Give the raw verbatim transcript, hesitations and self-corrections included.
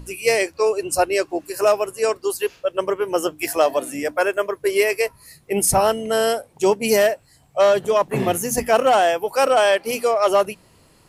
है। एक तो इंसानी हकूक़ की खिलाफ वर्जी है और दूसरे नंबर पे मज़हब की खिलाफ वर्जी है। पहले नंबर पे ये है कि इंसान जो भी है जो अपनी मर्जी से कर रहा है वो कर रहा है, ठीक है, आज़ादी